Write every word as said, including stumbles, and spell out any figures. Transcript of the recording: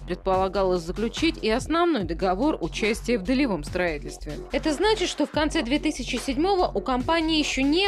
предполагалось заключить и основной договор участия в долевом строительстве. Это значит, что в конце две тысячи седьмого у компании еще не